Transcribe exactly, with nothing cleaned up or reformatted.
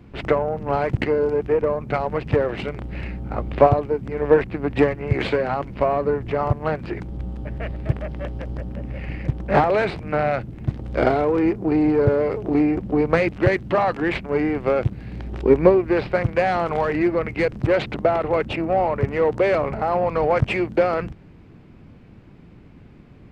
stone like uh, they did on Thomas Jefferson. I'm father of the University of Virginia. You say I'm father of John Lindsay. Now listen, uh, uh, we we uh, we we made great progress, and we've uh, we've moved this thing down where you're going to get just about what you want in your bill. Now I want to know what you've done